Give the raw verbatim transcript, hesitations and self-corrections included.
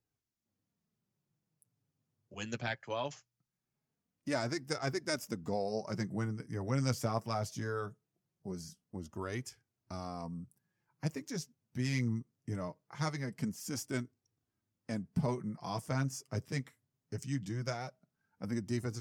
Win the Pac twelve? Yeah, I think that, I think that's the goal. I think winning the, you know, winning the South last year was was great. Um, I think just being, you know, having a consistent and potent offense. I think if you do that, I think a defense